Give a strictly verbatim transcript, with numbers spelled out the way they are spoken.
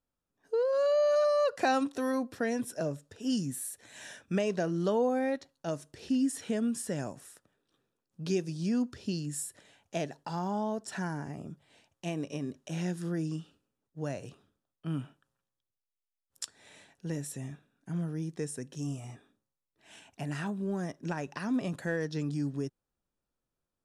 Ooh, come through, Prince of Peace. May the Lord of Peace himself give you peace at all time and in every way. Mm. Listen, I'm going to read this again. And I want, like, I'm encouraging you with